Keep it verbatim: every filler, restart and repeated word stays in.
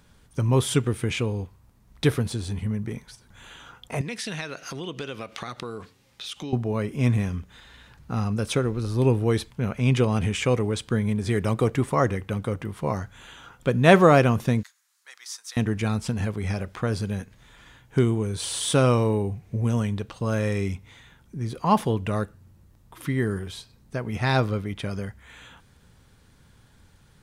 the most superficial differences in human beings. And Nixon had a little bit of a proper schoolboy in him. Um, that sort of was his little voice, you know, angel on his shoulder whispering in his ear, don't go too far, Dick, don't go too far. But never, I don't think, maybe since Andrew Johnson, have we had a president who was so willing to play these awful dark fears that we have of each other